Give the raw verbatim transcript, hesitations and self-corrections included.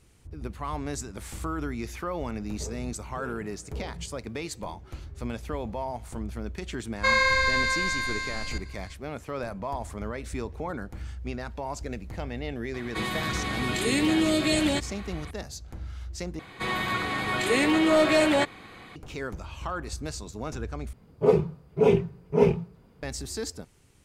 The problem is that the further you throw one of these things, the harder it is to catch. It's like a baseball. If I'm going to throw a ball from, from the pitcher's mound, then it's easy for the catcher to catch. But I'm going to throw that ball from the right field corner. I mean, that ball's going to be coming in really, really fast. Same thing with this. Same thing. Take care of the hardest missiles, the ones that are coming from the defensive system.